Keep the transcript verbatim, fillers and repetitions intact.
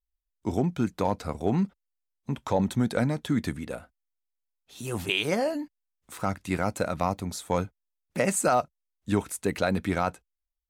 rumpelt dort herum und kommt mit einer Tüte wieder. »Juwelen?« fragt die Ratte erwartungsvoll. »Besser«, juchzt der kleine Pirat.